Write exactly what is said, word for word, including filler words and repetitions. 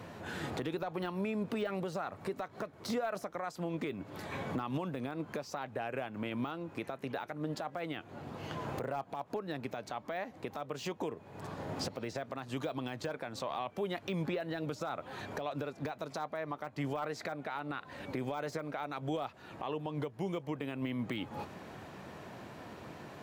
Jadi kita punya mimpi yang besar, kita kejar sekeras mungkin. Namun dengan kesadaran memang kita tidak akan mencapainya. Berapapun yang kita capai, kita bersyukur. Seperti saya pernah juga mengajarkan soal punya impian yang besar. Kalau nggak tercapai maka diwariskan ke anak, diwariskan ke anak buah, lalu menggebu-gebu dengan mimpi.